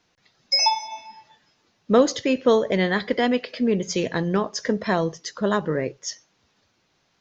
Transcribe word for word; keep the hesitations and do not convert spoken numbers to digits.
Most people in an academic community are not compelled to collaborate.